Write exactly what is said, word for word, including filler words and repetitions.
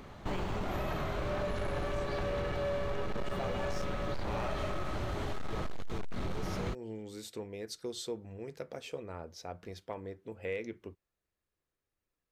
São uns instrumentos que eu sou muito apaixonado, sabe? Principalmente no reggae,